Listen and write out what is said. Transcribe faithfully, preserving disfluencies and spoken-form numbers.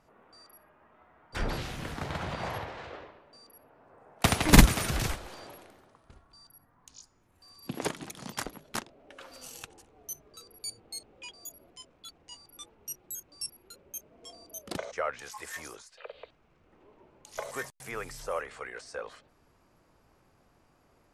Charges defused. Quit feeling sorry for yourself.